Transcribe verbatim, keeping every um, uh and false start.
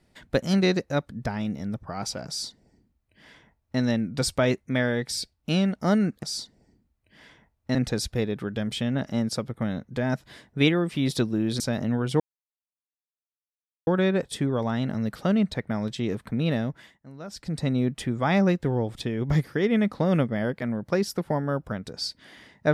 but ended up dying in the process. And then, despite Merrick's in unanticipated redemption and subsequent death, Vader refused to lose and resorted to relying on the cloning technology of Kamino, and thus continued to violate the rule of two by creating a clone of Merrick and replace the former apprentice.